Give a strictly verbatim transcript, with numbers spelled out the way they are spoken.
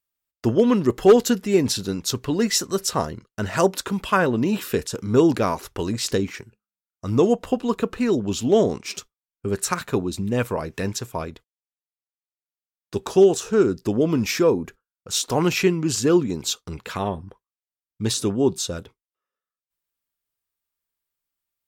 The woman reported the incident to police at the time and helped compile an e-fit at Millgarth police station, and though a public appeal was launched, her attacker was never identified. The court heard the woman showed astonishing resilience and calm, Mister Wood said.